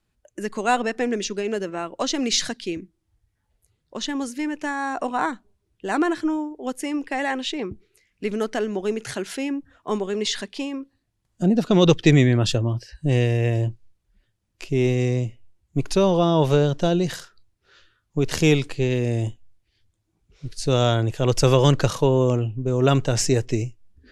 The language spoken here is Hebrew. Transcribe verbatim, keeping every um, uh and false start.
זה קורה הרבה פעמים למשוגעים לדבר, או שהם נשחקים, או שהם עוזבים את ההוראה. למה אנחנו רוצים כאלה אנשים? לבנות על מורים מתחלפים, או מורים נשחקים? אני דווקא מאוד אופטימי ממה שאמרת. כי מקצוע הוראה עובר תהליך. הוא התחיל כמקצוע, נקרא לו צווארון כחול, בעולם תעשייתי.